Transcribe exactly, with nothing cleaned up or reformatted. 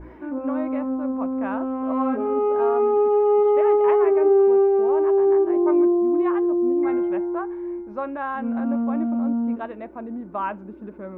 neue Gäste im Podcast. Und ähm, ich stelle euch einmal ganz kurz vor nacheinander. Ich fange mit Julia an, das ist nicht meine Schwester, sondern eine Freundin von uns, die gerade in der Pandemie wahnsinnig viele Filme